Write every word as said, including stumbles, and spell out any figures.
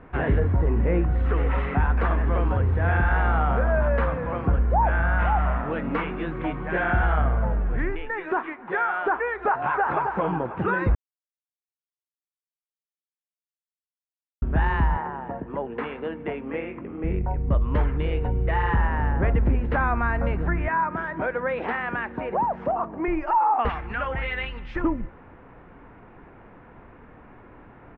Listen, hey, so I come from a town. I come from a town where niggas get down. Niggas get down. I come from a place. Most niggas, they make it, make it, but most niggas die. Rest in peace, all my niggas. Free all my niggas. Murder rate high in my city. Fuck me up. No, that ain't true.